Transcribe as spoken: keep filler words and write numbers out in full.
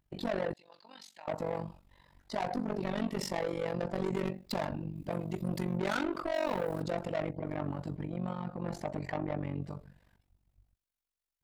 chiederti, ma com'è stato? Cioè, tu praticamente sei andata lì dire- cioè, da- di punto in bianco o già te l'hai riprogrammato prima? Com'è stato il cambiamento?